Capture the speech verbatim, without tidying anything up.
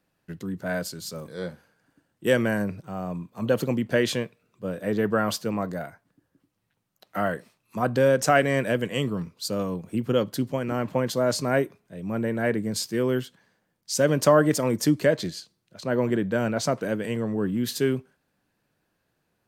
three passes. So, yeah, yeah man, um, I'm definitely going to be patient, but A J. Brown's still my guy. All right. My dud tight end, Evan Ingram. So he put up two point nine points last night, a Monday night against Steelers. Seven targets, only two catches. That's not going to get it done. That's not the Evan Ingram we're used to.